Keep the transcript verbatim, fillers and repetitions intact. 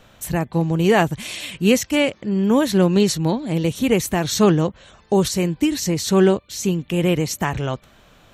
nuestra comunidad. Y es que no es lo mismo elegir estar solo o sentirse solo sin querer estarlo.